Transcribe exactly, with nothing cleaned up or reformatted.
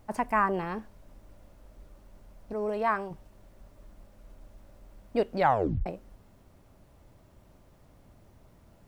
ราชการนะรู้หรือยังหยุดหย่อน